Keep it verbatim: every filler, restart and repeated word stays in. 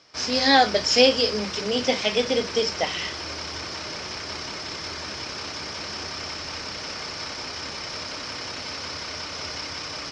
فيها بتفاجئ من كمية الحاجات اللي بتفتح.